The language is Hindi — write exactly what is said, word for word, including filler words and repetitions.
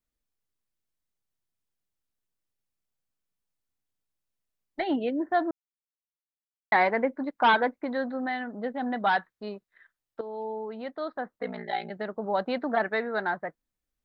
नहीं, इन सब आएगा देख तुझे कागज के जो तू मैं जैसे हमने बात की, तो ये तो सस्ते मिल जाएंगे हम्म। तेरे को बहुत, ये तू घर पे भी बना सकती